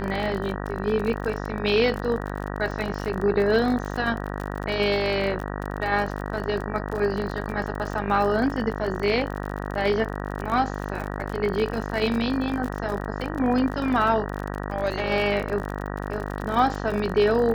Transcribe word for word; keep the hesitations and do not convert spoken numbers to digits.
né? A gente vive com esse medo, com essa insegurança, é, para fazer alguma coisa a gente já começa a passar mal antes de fazer, daí já, nossa, aquele dia que eu saí, menina do céu, eu passei muito mal. Olha. É, eu, eu, nossa, me deu